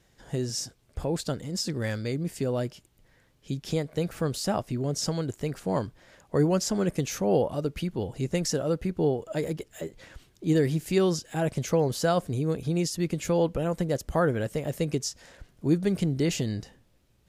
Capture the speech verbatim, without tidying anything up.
his post on Instagram made me feel like he can't think for himself. He wants someone to think for him, or he wants someone to control other people. He thinks that other people, I, I, I, either he feels out of control himself and he he needs to be controlled, but I don't think that's part of it. I think I think it's we've been conditioned